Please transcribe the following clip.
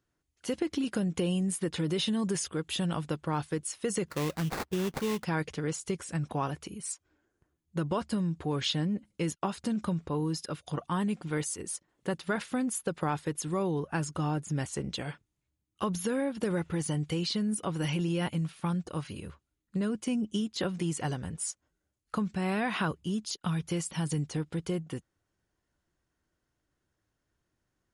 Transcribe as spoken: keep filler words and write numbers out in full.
typically contains the traditional description of the Prophet's physical and spiritual characteristics and qualities. The bottom portion is often composed of Quranic verses that reference the Prophet's role as God's messenger. Observe the representations of the Hilya in front of you, noting each of these elements. Compare how each artist has interpreted the